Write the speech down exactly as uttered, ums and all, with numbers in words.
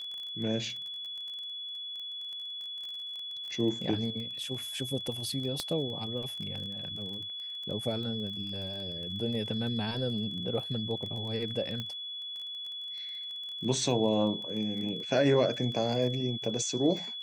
ماشي. شوف كده. يعني شوف شوف التفاصيل يا اسطى وعرفني، يعني لو لو فعلا ال- الدنيا تمام معانا نروح من بكرة. هو هيبدأ امتى؟ بص هو يعني في اي وقت انت عادي، انت بس روح